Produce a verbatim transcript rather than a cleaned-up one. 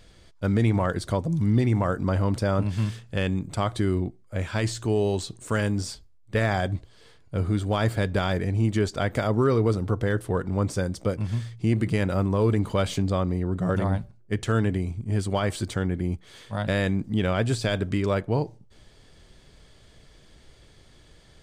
a mini mart. It's called the Mini Mart in my hometown, mm-hmm. and talked to a high school's friend's dad uh, whose wife had died. And he just, I, I really wasn't prepared for it in one sense, but mm-hmm. he began unloading questions on me regarding right. eternity, his wife's eternity. Right. And, you know, I just had to be like, well,